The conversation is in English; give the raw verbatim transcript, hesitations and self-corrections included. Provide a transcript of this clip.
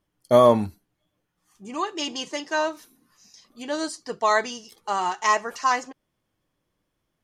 Um, you know what made me think of? You know those the Barbie uh, advertisement